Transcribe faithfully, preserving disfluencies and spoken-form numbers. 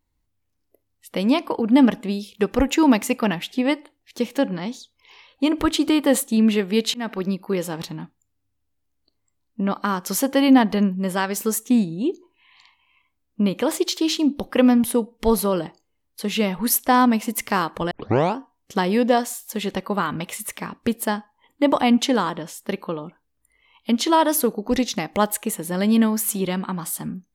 Stejně jako u Dne mrtvých doporučuji Mexiko navštívit v těchto dnech, jen počítejte s tím, že většina podniků je zavřena. No a co se tedy na Den nezávislosti jí? Nejklasičtějším pokrmem jsou pozole, což je hustá mexická polenta, tlayudas, což je taková mexická pizza, nebo enchiladas tricolor. Enchiladas jsou kukuřičné placky se zeleninou, sýrem a masem.